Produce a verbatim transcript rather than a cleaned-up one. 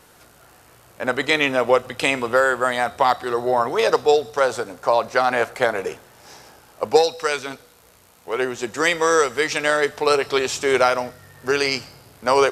and the beginning of what became a very, very unpopular war. And we had a bold president called John F. Kennedy. A bold president, whether he was a dreamer, a visionary, politically astute, I don't really know that